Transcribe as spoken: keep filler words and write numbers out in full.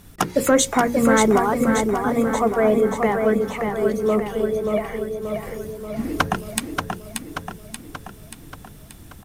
The first parking lot in unincorporated Ballard County is located there.